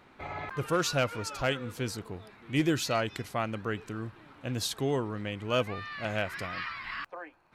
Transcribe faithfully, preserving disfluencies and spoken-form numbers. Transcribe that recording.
The first half was tight and physical. Neither side could find the breakthrough, and the score remained level at halftime.